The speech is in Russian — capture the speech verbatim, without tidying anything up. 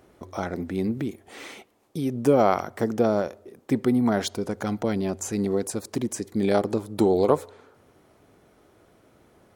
Airbnb. И да, когда ты понимаешь, что эта компания оценивается в тридцать миллиардов долларов,